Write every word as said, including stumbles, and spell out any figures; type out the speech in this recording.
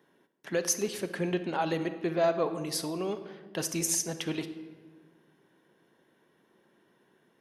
Plötzlich verkündeten alle Mitbewerber unisono, dass dies natürlich